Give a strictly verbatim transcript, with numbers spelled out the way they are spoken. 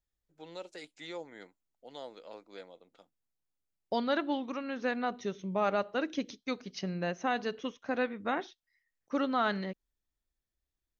Bunları da ekliyor muyum? Onu al- algılayamadım tam. Onları bulgurun üzerine atıyorsun. Baharatları, kekik yok içinde. Sadece tuz, karabiber, kuru nane.